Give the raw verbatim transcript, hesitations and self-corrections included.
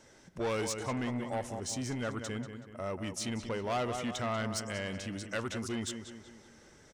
was coming off of a season in Everton. Uh, we had seen him play live a few times, and he was Everton's leading scorer.